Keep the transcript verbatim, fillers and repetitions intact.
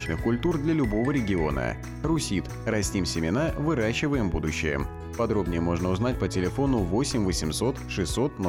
культур для любого региона. Русит. Растим семена, выращиваем будущее. Подробнее можно узнать по телефону восемь восемьсот шестьсот